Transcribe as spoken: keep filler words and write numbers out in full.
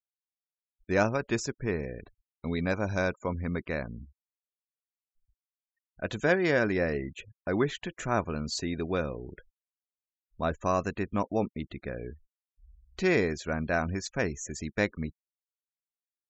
The other disappeared, and we never heard from him again. At a very early age, I wished to travel and see the world. My father did not want me to go. Tears ran down his face as he begged me.